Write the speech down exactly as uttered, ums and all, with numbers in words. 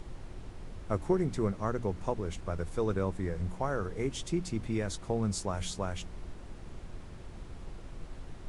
According to an article published by the Philadelphia Inquirer, H T T P S colon slash slash